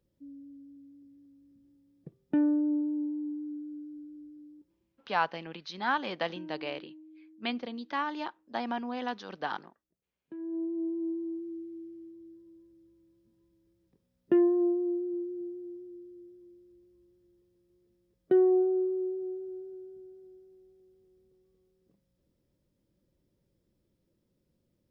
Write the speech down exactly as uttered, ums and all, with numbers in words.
Doppiata in originale da Linda Gary, mentre in Italia da Emanuela Giordano.